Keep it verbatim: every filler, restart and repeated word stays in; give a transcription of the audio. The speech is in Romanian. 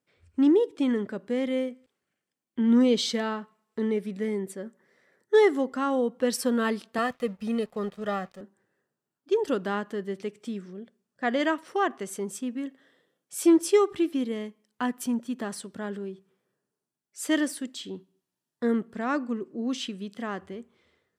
Nimic din încăpere nu ieșea în evidență, nu evoca o personalitate bine conturată. Dintr-o dată, detectivul, care era foarte sensibil, simți o privire ațintită asupra lui. Se răsuci. În pragul ușii vitrate